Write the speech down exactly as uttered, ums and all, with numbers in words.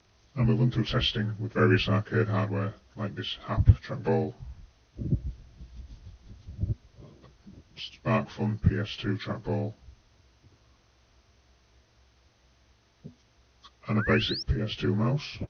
and we'll run through testing with various arcade hardware like this H A P trackball, SparkFun P S two trackball, and a basic P S two mouse.